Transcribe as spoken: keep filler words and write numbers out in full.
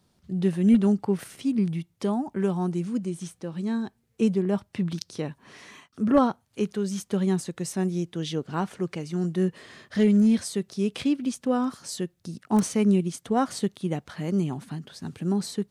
devenu donc au fil du temps le rendez-vous des historiens et de leur public. Blois est aux historiens ce que Saint-Dié est aux géographes, l'occasion de réunir ceux qui écrivent l'histoire, ceux qui enseignent l'histoire, ceux qui l'apprennent et enfin tout simplement ceux